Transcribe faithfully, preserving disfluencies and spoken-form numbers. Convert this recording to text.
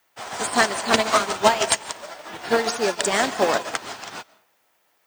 This time it's coming on white, courtesy of Danforth.